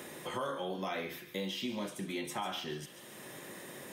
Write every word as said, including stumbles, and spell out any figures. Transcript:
her old life and she wants to be in Tasha's.